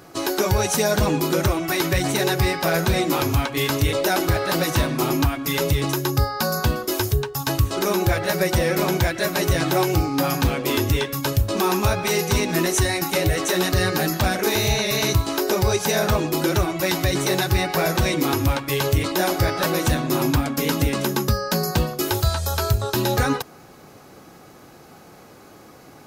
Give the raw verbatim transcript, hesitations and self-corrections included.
Go watch your rum, go rum, baby, can I be parway, mama, beat it, I've got a better mama, beat it. Rum got a better, rum got a better, rum, mama, beat it. Mama, beat it, and a shank and a chanadam and parway. Go watch your rum, go rum, baby, can I be parway, mama, beat it, I've got a better mama, beat it.